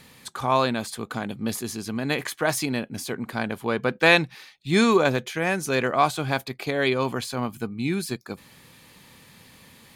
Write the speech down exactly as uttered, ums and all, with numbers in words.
calling us to a kind of mysticism and expressing it in a certain kind of way. But then you, as a translator, also have to carry over some of the music of